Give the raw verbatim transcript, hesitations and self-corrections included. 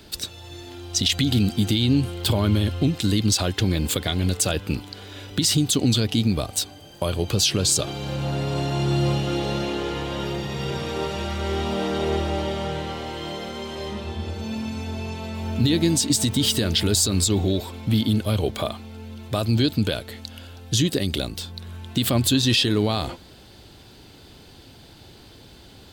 Sie spiegeln Ideen, Träume und Lebenshaltungen vergangener Zeiten bis hin zu unserer Gegenwart, Europas Schlösser. Nirgends ist die Dichte an Schlössern so hoch wie in Europa. Baden-Württemberg, Südengland, die französische Loire,